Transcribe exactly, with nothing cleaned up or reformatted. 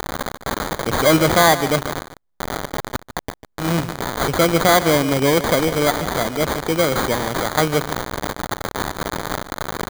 السؤال ده صعب ده. مم. السؤال ده صعب وما جاوبتش عليه غير واحد في هندسة كده، بس يعني حظك